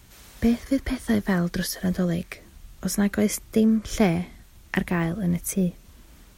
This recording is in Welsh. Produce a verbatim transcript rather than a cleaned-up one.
Beth fydd pethau fel dros y Nadolig os nag oes dim lle ar gael yn y tŷ?